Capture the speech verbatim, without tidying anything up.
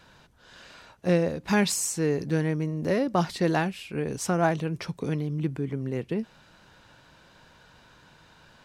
Ee, Pers döneminde bahçeler sarayların çok önemli bölümleri.